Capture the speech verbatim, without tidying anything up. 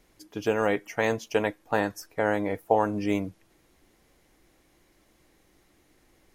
to generate transgenic plants carrying a foreign gene.